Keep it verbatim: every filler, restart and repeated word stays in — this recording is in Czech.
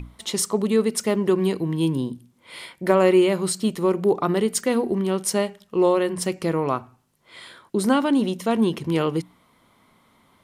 v Českobudějovickém domě umění. Galerie hostí tvorbu amerického umělce Lawrence Carrolla. Uznávaný výtvarník měl